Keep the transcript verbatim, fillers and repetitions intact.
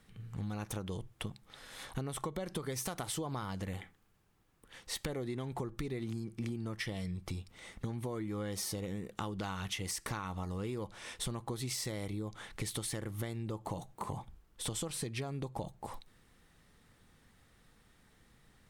non me l'ha tradotto. Hanno scoperto che è stata sua madre. Spero di non colpire gli, gli innocenti. Non voglio essere audace, scavalo, e io sono così serio che sto servendo cocco. Sto sorseggiando cocco.